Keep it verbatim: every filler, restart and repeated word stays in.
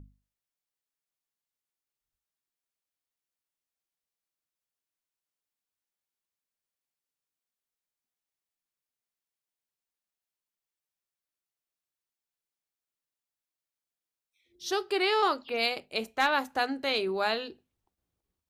Yo creo que está bastante igual